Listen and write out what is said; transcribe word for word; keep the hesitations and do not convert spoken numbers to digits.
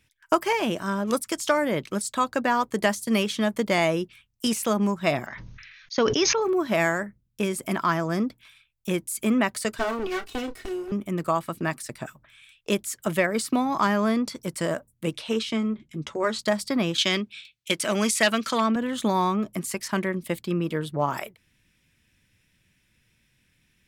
Okay, uh, let's get started. Let's talk about the destination of the day, Isla Mujer. So Isla Mujer is an island. It's in Mexico, near Cancun, in the Gulf of Mexico. It's a very small island. It's a vacation and tourist destination. It's only seven kilometers long and six hundred fifty meters wide.